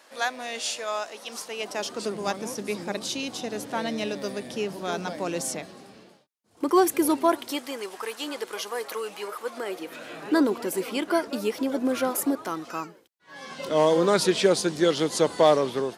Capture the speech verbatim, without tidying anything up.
Проблемою, що їм стає тяжко добувати собі харчі через танення льодовиків на полюсі. Миколаївський зоопарк – єдиний в Україні, де проживають троє білих ведмедів. Нанук та Зефірка і їхня ведмежа Сметанка. У нас зараз содержиться пара взрослих.